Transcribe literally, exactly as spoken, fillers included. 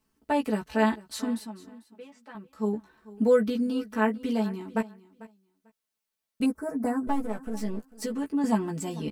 बायग्राफ्रा सम सम बे स्टाम्पखौ बर'दिननि card बिलाइनो बाहायो। Before दा बायग्राफोरजों जोबोद मोजां मोनजायो।